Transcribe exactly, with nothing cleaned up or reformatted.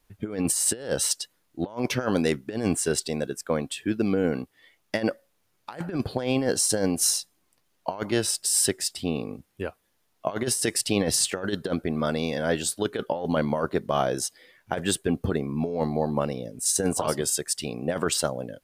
who insist long term, and they've been insisting that it's going to the moon. And I've been playing it since August sixteenth. Yeah. August sixteenth, I started dumping money, and I just look at all my market buys. I've just been putting more and more money in since awesome. August sixteenth, never selling it.